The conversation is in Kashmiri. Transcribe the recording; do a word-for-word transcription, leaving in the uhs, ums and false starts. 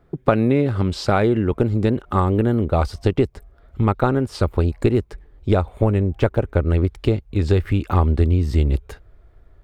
پننہِ ہمسایہِ لوٗکن ہٕنٛدٮ۪ن آنگنن گاسہٕ ژٔٹِتھ، مکانن صفٲیی کٔرِتھ یا ہونٮ۪ن چکر کرنٲوتھ کینہہ اضٲفی آمدنی زیٖنِتھ۔